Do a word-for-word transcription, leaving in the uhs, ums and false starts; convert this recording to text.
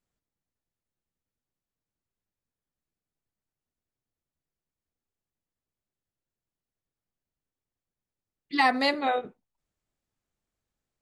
La même, euh,